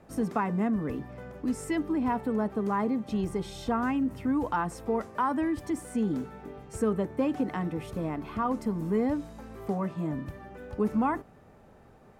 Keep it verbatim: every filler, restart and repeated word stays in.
is by memory. We simply have to let the light of Jesus shine through us for others to see, so that they can understand how to live for Him. With Mark